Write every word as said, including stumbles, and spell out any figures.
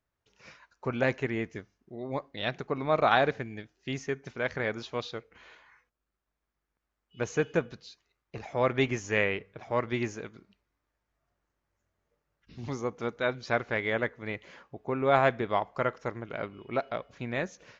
كلها كرييتيف و... يعني انت كل مره عارف ان في ست في الاخر هي ديش فاشر. بس انت بت... الحوار بيجي ازاي، الحوار بيجي ازاي؟ بالظبط، انت قاعد مش عارف هي جايه لك منين، وكل واحد بيبقى عبقري اكتر من اللي قبله. لا، وفي ناس